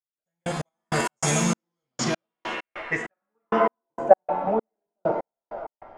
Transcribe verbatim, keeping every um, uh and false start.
Está muy